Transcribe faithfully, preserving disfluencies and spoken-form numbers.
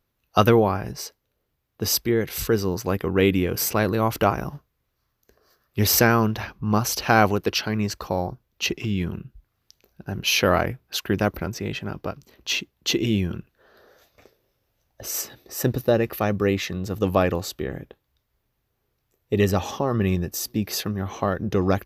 Otherwise, the spirit frizzles like a radio slightly off dial. Your sound must have what the Chinese call Qiyun. I'm sure I screwed that pronunciation up, but Qiyun. Sympathetic vibrations of the vital spirit. It is a harmony that speaks from your heart directly